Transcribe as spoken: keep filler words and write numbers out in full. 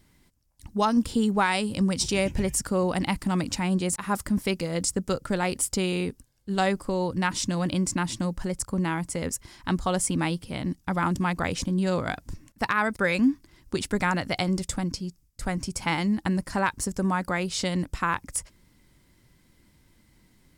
One key way in which geopolitical and economic changes have configured the book relates to local, national and international political narratives and policy making around migration in Europe. The Arab Spring, which began at the end of twenty ten, and the collapse of the Migration Pact